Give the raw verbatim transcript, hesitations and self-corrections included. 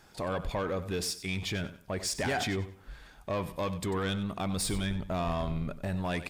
are a part of this ancient like statue yeah. of of Durin, I'm assuming, um, and like